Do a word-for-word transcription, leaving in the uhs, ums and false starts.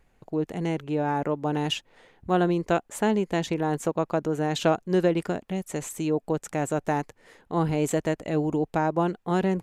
alakult energiaárrobbanás, valamint a szállítási láncok akadozása növelik a recesszió kockázatát. A helyzetet Európában a rendkívül